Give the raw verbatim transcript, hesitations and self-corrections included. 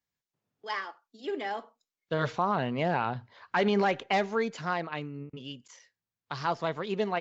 Wow, you know. They're fun, yeah. I mean, like, every time I meet a housewife, or even, like,